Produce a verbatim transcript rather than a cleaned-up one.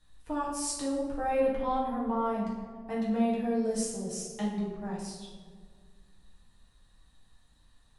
Thoughts still preyed upon her mind and made her listless and depressed.